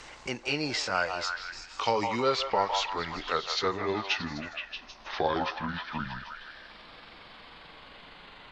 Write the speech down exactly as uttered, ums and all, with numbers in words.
in any size. Call U S Box Spring at seven oh two, five three three,